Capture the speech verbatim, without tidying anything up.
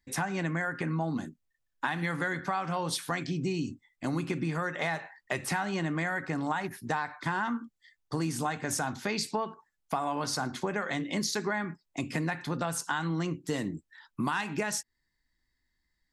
Italian-American moment. I'm your very proud host, Frankie D, and we can be heard at Italian American Life dot com. Please like us on Facebook, follow us on Twitter and Instagram, and connect with us on LinkedIn. My guest